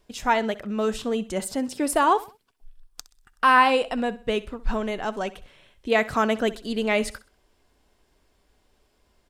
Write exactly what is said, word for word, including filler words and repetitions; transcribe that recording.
try and like emotionally distance yourself. I am a big proponent of like the iconic like eating ice cream